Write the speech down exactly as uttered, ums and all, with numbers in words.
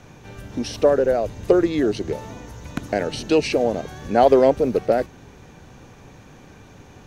who started out thirty years ago and are still showing up. Now they're umping, but back